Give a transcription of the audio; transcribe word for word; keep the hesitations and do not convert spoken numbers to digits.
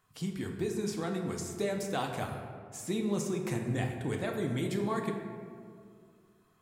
Keep your business running with Stamps dot com. Seamlessly connect with every major market.